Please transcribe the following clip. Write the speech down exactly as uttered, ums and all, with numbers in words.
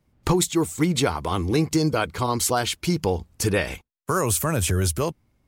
Post your free job on linkedin dot com slash people today. Burrow's furniture is built